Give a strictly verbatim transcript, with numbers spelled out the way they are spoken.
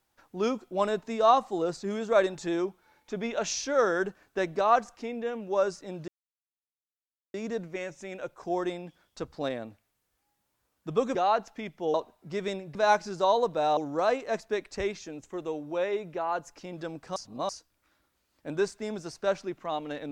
Luke wanted Theophilus, who he was writing to, to be assured that God's kingdom was indeed advancing according to plan. The book of God's people giving Acts is all about right expectations for the way God's kingdom comes. And this theme is especially prominent in